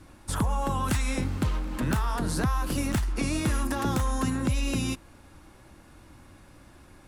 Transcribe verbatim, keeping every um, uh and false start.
Сході на захід і вдалині.